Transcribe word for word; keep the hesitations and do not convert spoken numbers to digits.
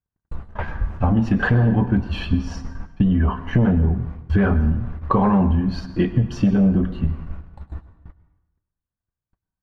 Parmi ses très nombreux petits-fils figurent Cumano, Verdi, Corlandus et Upsilon Docquier.